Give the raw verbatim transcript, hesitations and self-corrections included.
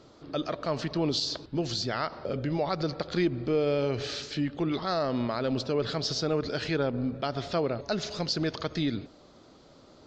الأرقام في تونس مفزعة، بمعدل تقريب في كل عام على مستوى الخمس سنوات الأخيرة بعد الثورة ألف وخمسمائة قتيل.